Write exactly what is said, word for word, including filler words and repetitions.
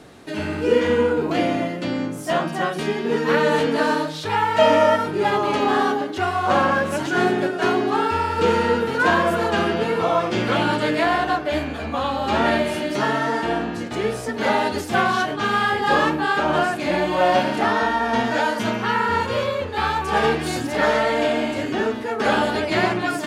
You win, sometimes you lose, and I'll share your love and joy. So look at the world, you've done it on you. All you gotta get up in the morning. It's time to do some meditation. Start my life up again. Cause I've had enough time to stay. To look around again, what's